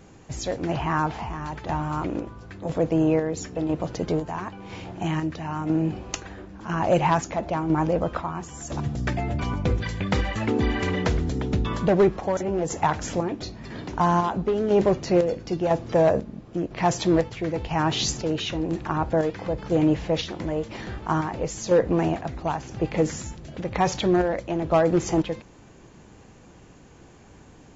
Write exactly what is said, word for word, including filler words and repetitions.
I certainly have had, um, over the years, been able to do that, and um, uh, it has cut down my labor costs. The reporting is excellent. Uh, being able to, to get the, the customer through the cash station uh, very quickly and efficiently uh, is certainly a plus, because the customer in a garden center